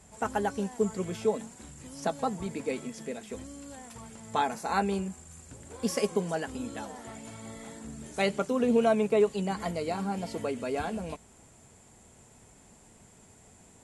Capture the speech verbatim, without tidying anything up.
napakalaking kontribusyon sa pagbibigay inspirasyon. Para sa amin, isa itong malaking daw. Kaya't patuloy ho namin kayong inaanyayahan na subaybayan ng mga